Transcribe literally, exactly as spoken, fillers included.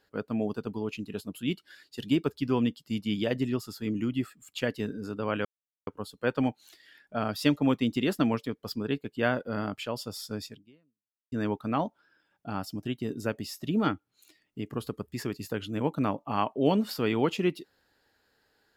Поэтому вот это было очень интересно обсудить. Сергей подкидывал мне какие-то идеи, я делился своим людям, в чате задавали вопросы. Поэтому э, всем, кому это интересно, можете вот посмотреть, как я э, общался с Сергеем на его канал. Э, смотрите запись стрима и просто подписывайтесь также на его канал. А он, в свою очередь,